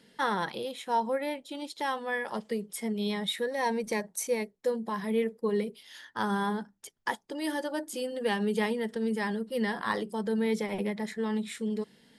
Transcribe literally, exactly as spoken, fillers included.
না, এই শহরের জিনিসটা আমার অত ইচ্ছা নেই আসলে। আমি যাচ্ছি একদম পাহাড়ের কোলে। আহ আর তুমি হয়তোবা চিনবে, আমি জানি না তুমি জানো কি না, আলীকদমের জায়গাটা আসলে অনেক সুন্দর।